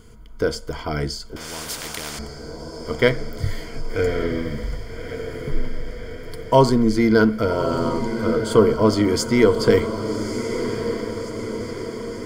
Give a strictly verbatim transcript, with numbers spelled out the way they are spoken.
test the highs once again. Okay. Um, Aussie New Zealand, uh, uh, sorry, Aussie U S D, I would say